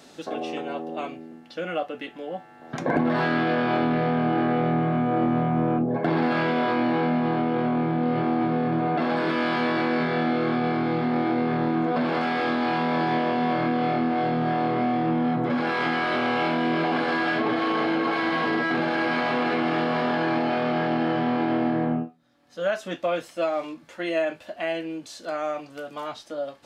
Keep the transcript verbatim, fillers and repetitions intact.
Just going to tune up, um, turn it up a bit more. So that's with both um, preamp and um, the master